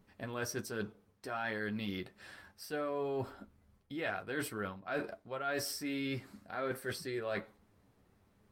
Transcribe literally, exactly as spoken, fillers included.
unless it's a dire need. So, yeah, there's room. I what I see, I would foresee like